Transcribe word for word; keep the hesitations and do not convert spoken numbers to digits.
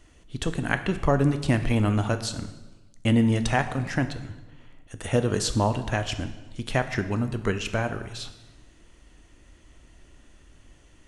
He took an active part in the campaign on the Hudson, and in the attack on Trenton, at the head of a small detachment, he captured one of the British batteries.